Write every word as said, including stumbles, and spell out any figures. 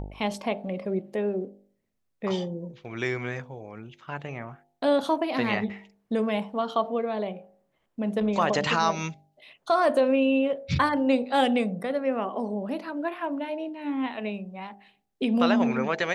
แฮชแท็กในทวิตเตอร์เออผมลืมเลยโหพลาดได้ไงวะเออเข้าไปเป็นไงอ่านรู้ไหมว่าเขาพูดว่าอะไรมันจะมีกว่าคนจะทำเขาอาจจะมีอ่านหนึ่งเออหนึ่งก็จะมีแบบโอ้โหให้ทำก็ทำได้นี่นาอะไรอย่างเงี้ยอีกมุตอนมแรกผมนึกว่าจะไม่